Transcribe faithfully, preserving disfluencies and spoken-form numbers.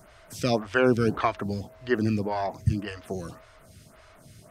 felt very, very comfortable giving him the ball in game four.